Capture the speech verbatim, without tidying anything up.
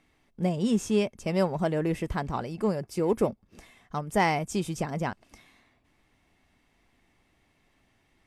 哪一些？前面我们和刘律师探讨了一共有九种。好，我们再继续讲一讲。